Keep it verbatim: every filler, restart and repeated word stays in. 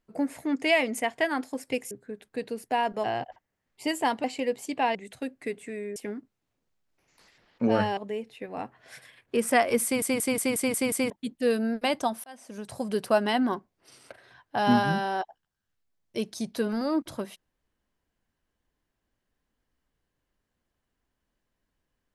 Confronté à une certaine introspection que t que tu oses pas abor heu, tu sais, c'est un peu chez le psy parler du truc que tu sion Ouais. aborder, tu vois? Et ça et c'est c'est c'est c'est c'est c'est c'est qui te mettent en face, je trouve, de toi-même, Mmh mh. heu et qui te montrent fi